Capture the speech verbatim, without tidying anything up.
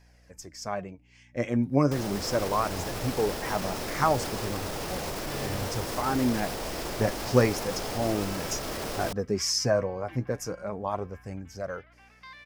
It's exciting. And one of the things that we've said a lot is that people have a house because of home. And so finding that that place that's home, that's uh, that they settle. I think that's a, a lot of the things that are